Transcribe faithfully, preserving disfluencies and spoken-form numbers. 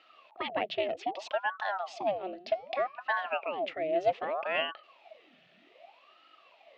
when by chance he discovered Bumble sitting on the tip-top of a railroad tree as if I did.